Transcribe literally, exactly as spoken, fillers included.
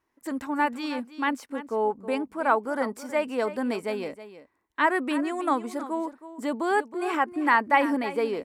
जोंथावना दि मानसिफोरखौ बेंकफोराव गोरोन्थि जायगायाव दोननाय जायो, आरो बेनि उनाव बिसोरखौ जोबोद नेहाथ होनना दाय होनाय जायो!